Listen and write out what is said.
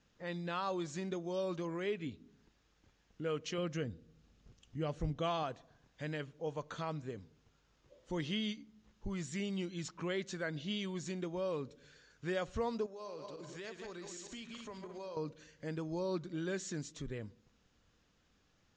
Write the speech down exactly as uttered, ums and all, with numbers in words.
and now is in the world already. Little children, you are from God and have overcome them. For he who is in you is greater than he who is in the world. They are from the world, therefore they speak from the world, and the world listens to them.